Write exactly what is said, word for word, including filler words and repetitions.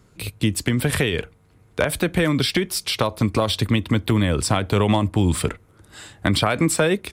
gibt es beim Verkehr. Die F D P unterstützt die Stadtentlastung mit einem Tunnel, sagt Roman Pulver. Entscheidend sei,